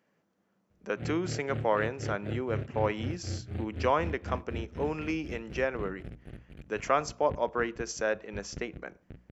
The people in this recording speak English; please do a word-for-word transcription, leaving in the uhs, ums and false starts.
The two Singaporeans are new employees who joined the company only in January, the transport operator said in a statement.